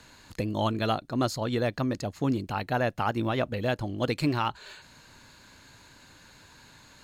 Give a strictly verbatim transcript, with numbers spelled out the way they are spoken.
定案噶啦。咁啊，所以咧今日就歡迎大家咧打電話入嚟咧，同我哋傾下。